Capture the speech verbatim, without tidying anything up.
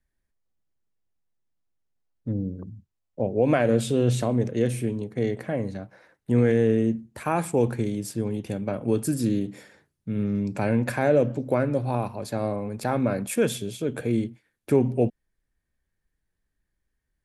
嗯，哦，我买的是小米的，也许你可以看一下，因为他说可以一次用一天半，我自己，嗯，反正开了不关的话，好像加满确实是可以，就我